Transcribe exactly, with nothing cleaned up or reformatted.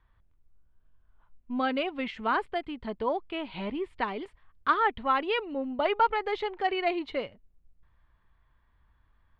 મને વિશ્વાસ નથી થતો કે હેરી સ્ટાઈલ્સ આ અઠવાડિયે મુંબઈમાં પ્રદર્શન કરી રહી છે.